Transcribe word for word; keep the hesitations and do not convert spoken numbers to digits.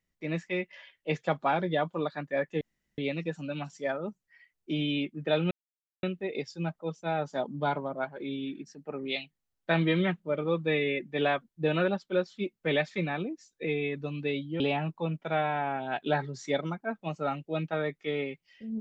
tienes que escapar ya por la cantidad que viene, que son demasiados, y literalmente es una cosa, o sea, bárbara y, y súper bien. También me acuerdo de, de, la, de una de las peleas, fi- peleas finales, eh, donde ellos pelean contra las luciérnagas, cuando se dan cuenta de que